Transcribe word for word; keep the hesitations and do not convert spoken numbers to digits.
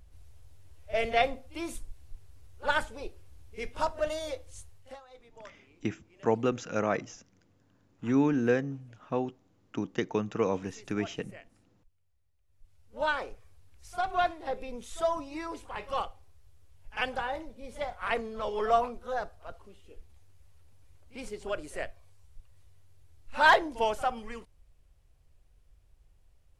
And then this last week, he publicly tell everybody. If problems arise, you learn how to take control of the situation. Why? Someone had been so used by God. And then he said, I'm no longer a Christian. This is what he said. Time for some real